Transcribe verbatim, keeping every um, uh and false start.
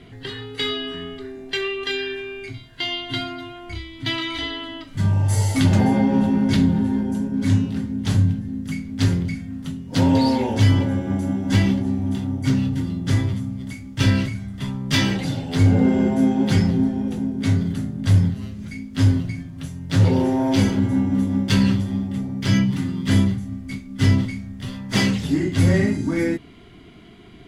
He came with